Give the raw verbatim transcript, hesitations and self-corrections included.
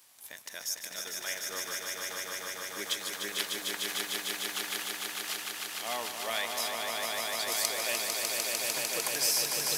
Fantastic. Another Land Rover, which is all right. Let's go ahead and put this